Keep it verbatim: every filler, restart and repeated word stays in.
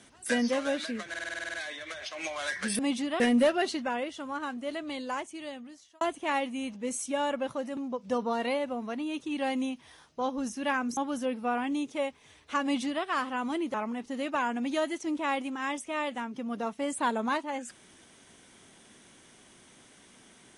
زنده باشید. مجوره زنده باشید. برای شما هم دل ملتی رو امروز شاد کردید. بسیار به خودم دوباره به عنوان یک ایرانی با حضور امسا بزرگوارانی که همه جوره قهرمانی در من ابتدای برنامه یادتون کردیم، عرض کردم که مدافع سلامت هست.